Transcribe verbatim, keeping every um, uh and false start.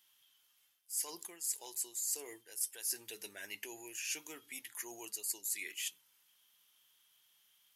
Sulkers also served as president of the Manitoba Sugar Beet Growers Association.